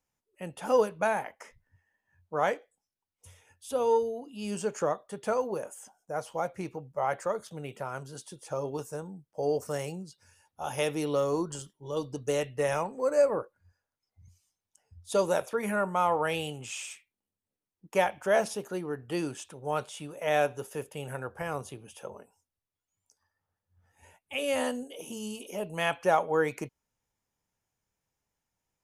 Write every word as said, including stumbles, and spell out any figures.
and tow it back, right? So you use a truck to tow with. That's why people buy trucks many times, is to tow with them, pull things, uh, heavy loads, load the bed down, whatever. So that three hundred mile range got drastically reduced once you add the fifteen hundred pounds he was towing. And he had mapped out where he could